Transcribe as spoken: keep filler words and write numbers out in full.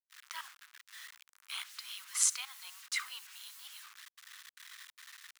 up, and he was standing between me and you.